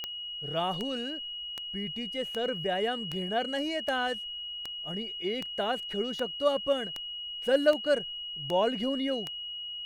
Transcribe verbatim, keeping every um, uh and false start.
Rahul! पी.टी.चे sir व्यायाम घेणार नाहीयेत आज आणि एक तास खेळू शकतो आपण! चल लवकर, बॉल घेऊन येऊ!